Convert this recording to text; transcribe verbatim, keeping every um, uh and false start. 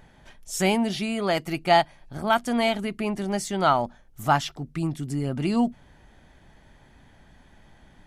Sem energia elétrica, relata na R D P Internacional Vasco Pinto de Abril.